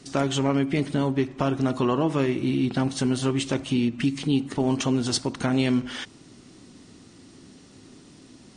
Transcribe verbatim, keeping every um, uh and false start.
Tak, że mamy piękny obiekt, park na Kolorowej i, i tam chcemy zrobić taki piknik połączony ze spotkaniem